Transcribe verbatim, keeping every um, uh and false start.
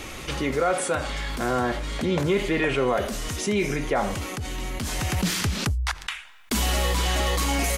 играться э, и не переживать. Все игры тянут.